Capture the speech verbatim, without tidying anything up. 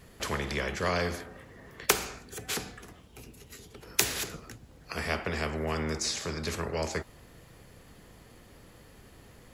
twenty D I drive. I happen to have one that's for the different wall thickness.